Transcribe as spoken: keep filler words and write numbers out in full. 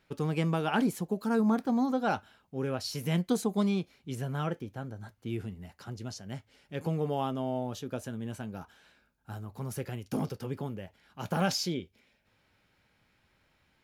事の現場があり、そこから生まれたものだから俺は自然とそこに誘われていたんだなっていうふうにね感じましたね。え今後もあの就活生の皆さんがあのこの世界にドーンと飛び込んで新しい